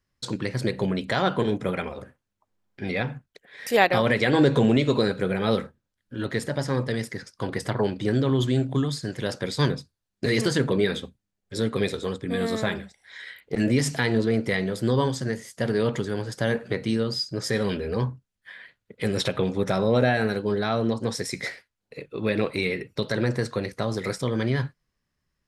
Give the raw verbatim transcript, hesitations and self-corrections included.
complejas me comunicaba con un programador, ¿ya? Claro. Ahora ya no me comunico con el programador. Lo que está pasando también es que como que está rompiendo los vínculos entre las personas. Y esto Mm, es el comienzo. Eso es el comienzo, son los primeros dos mm, años. En diez años, veinte años, no vamos a necesitar de otros y vamos a estar metidos no sé dónde, ¿no? En nuestra computadora, en algún lado, no, no sé si, eh, bueno, eh, totalmente desconectados del resto de la humanidad.